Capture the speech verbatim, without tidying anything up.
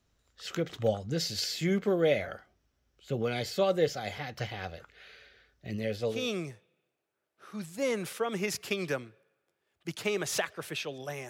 script ball. This is super rare. So when I saw this, I had to have it. And there's a king who then from his kingdom became a sacrificial lamb.